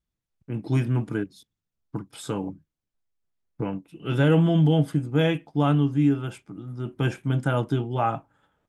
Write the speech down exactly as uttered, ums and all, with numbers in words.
incluído no preço, por pessoa. Pronto, deram-me um bom feedback lá no dia das- de, para experimentar. Ele esteve lá